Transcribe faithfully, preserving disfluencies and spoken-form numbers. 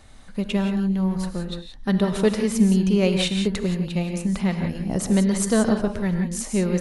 took a journey northward, and offered his mediation between James and Henry as minister of a prince who was